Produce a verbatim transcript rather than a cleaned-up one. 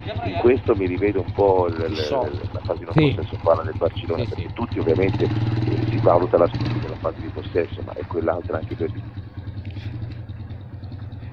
In questo mi rivede un po' l- l- so. la fase di non sì. possesso parla del Barcellona, sì, perché sì. tutti ovviamente eh, si valuta l'aspetto della fase di possesso, ma è quell'altra anche per